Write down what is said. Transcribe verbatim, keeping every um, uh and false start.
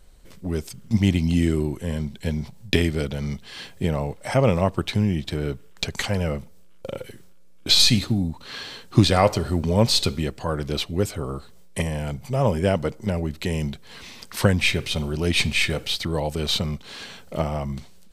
with meeting you and, and David, and, you know, having an opportunity to, to kind of uh, see who, who's out there who wants to be a part of this with her. And not only that, but now we've gained friendships and relationships through all this. And, um,